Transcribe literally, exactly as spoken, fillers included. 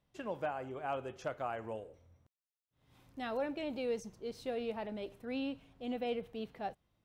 additional value out of the chuck eye roll. Now what I'm going to do is, is show you how to make three innovative beef cuts.